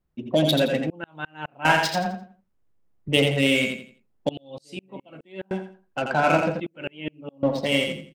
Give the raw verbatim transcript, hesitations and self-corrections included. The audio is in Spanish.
Y cónchale, tengo una mala racha desde como cinco partidas, a cada rato estoy perdiendo, no sé,